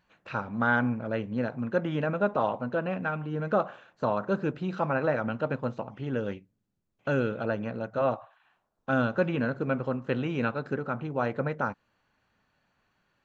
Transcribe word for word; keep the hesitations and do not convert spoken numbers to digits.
ถามมันอะไรอย่างนี้แหละมันก็ดีนะมันก็ตอบมันก็แนะนำดีมันก็สอนก็คือพี่เข้ามาแรกๆอะมันก็เป็นคนสอนพี่เลยเอออะไรเงี้ยแล้วก็เออก็ดีหน่อยก็คือมันเป็นคนเฟรนลี่เนาะก็คือด้วยความที่วัยก็ไม่ต่าง